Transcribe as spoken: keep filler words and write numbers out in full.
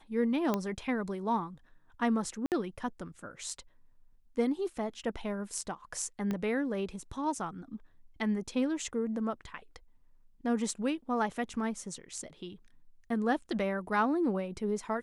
Your nails are terribly long. I must really cut them first." Then he fetched a pair of stocks, and the bear laid his paws on them, and the tailor screwed them up tight. "Now just wait while I fetch my scissors," said he, and left the bear growling away to his heart's